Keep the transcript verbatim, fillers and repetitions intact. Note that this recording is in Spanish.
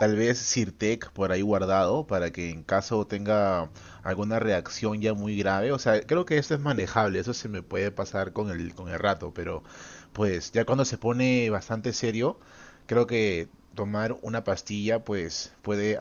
tal vez Sirtec por ahí guardado para que en caso tenga alguna reacción ya muy grave. O sea, creo que eso es manejable, eso se me puede pasar con el, con el rato, pero pues ya cuando se pone bastante serio, creo que tomar una pastilla pues puede